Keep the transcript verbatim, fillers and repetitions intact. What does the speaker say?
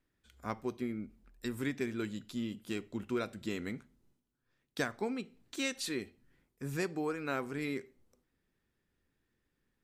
από την ευρύτερη λογική και κουλτούρα του gaming, και ακόμη και έτσι δεν μπορεί να βρει